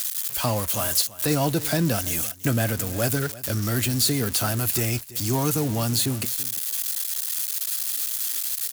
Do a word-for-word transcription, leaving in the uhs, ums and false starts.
Power plants, they all depend on you. No matter the weather, emergency, or time of day, you're the ones who...